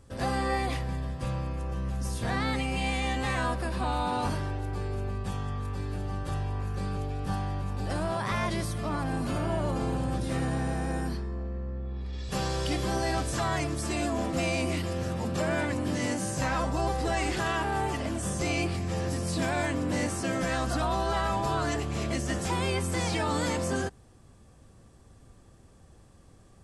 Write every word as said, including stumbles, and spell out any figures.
Blood is drowning in alcohol. No, I just wanna hold you. Give a little time to me. We'll burn this out. We'll play hide and seek to turn this around. All I want is a taste of your lips.